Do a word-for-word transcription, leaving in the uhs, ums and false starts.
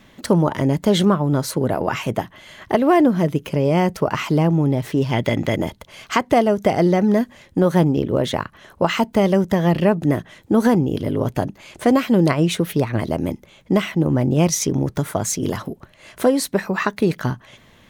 أنتم وأنا تجمعنا صورة واحدة، ألوانها ذكريات وأحلامنا فيها دندنات. حتى لو تألمنا نغني الوجع، وحتى لو تغربنا نغني للوطن، فنحن نعيش في عالم نحن من يرسم تفاصيله، فيصبح حقيقة